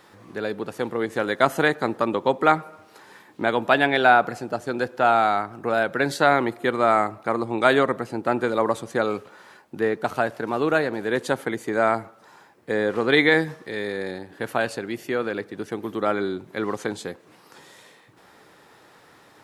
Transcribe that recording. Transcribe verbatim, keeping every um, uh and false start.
de la Diputación Provincial de Cáceres, cantando coplas. Me acompañan en la presentación de esta rueda de prensa, a mi izquierda Carlos Ongallo, representante de la obra social de Caja de Extremadura, y a mi derecha Felicidad eh, Rodríguez, eh, jefa de servicio de la institución cultural El, el Brocense.